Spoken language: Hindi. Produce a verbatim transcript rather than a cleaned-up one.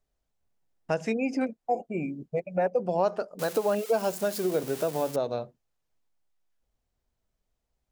हंसी नहीं छूटी आपकी। मैं मैं तो बहुत मैं तो वहीं पे हंसना शुरू कर देता बहुत ज्यादा।